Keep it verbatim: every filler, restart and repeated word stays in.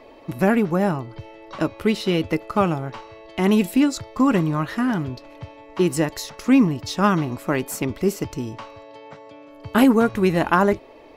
Very well. Appreciate the color, and it feels good in your hand. It's extremely charming for its simplicity. I worked with the Alex